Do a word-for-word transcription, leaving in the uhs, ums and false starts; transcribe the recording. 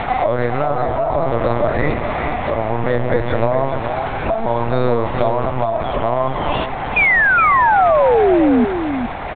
அவையெல்லாம் உண்மையை பேசணும். நம்ம வந்து கவனமாக இருக்கணும்.